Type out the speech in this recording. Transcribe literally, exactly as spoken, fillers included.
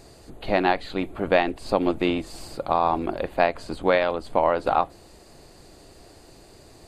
can actually prevent some of these um, effects as well, as far as